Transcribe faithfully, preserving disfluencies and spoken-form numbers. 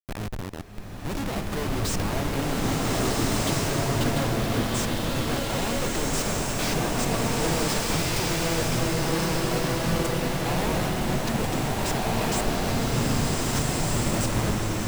What did that go your style again? Check out the good stuff. All the good stuff. Shorts, videos, all I do it the most. I like stuff. That's fun.